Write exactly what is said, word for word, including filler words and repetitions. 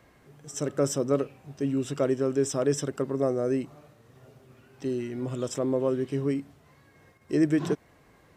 Circle ਸਦਰ ਤੇ youth Akali Dal ਦੇ ਸਾਰੇ ਸਰਕਲ ਪ੍ਰਧਾਨਾਂ ਦੀ ਤੇ ਮੁਹੱਲਾ ਇਸਲਾਮਾਬਾਦ ਵਿਖੇ ਹੋਈ। ਇਹਦੇ ਵਿੱਚ